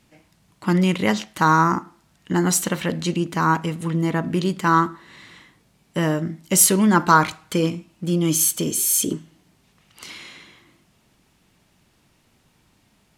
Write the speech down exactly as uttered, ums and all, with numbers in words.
quando in realtà la nostra fragilità e vulnerabilità eh, è solo una parte di noi stessi.